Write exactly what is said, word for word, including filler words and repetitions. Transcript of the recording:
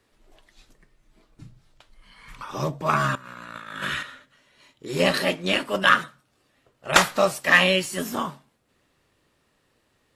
Опа! Ехать некуда. Ростовское СИЗО.